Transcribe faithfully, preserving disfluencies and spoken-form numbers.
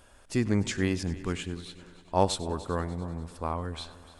Seedling trees and bushes also were growing among the flowers.